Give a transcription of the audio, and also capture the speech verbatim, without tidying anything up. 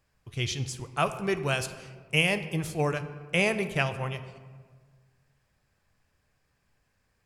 locations throughout the Midwest and in Florida and in California